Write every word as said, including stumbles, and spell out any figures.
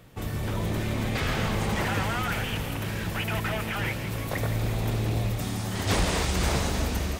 We're still code three.